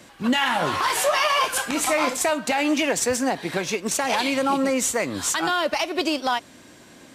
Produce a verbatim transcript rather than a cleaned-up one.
No! I swear it! You see, it's so dangerous, isn't it? Because you can say anything on these things. I know, but everybody, like...